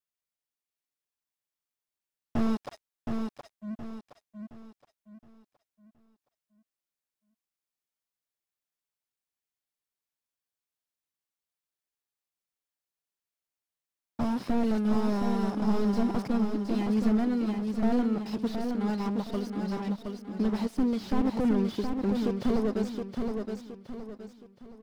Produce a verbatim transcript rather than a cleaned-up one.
آه فعلًا هو هو نظام أصلًا يعني زمان أنا يعني فعلًا ما باحبش الثانوية العامة خالص من زمان، أنا باحس إن الشعب كله مش مش الطلبة بس.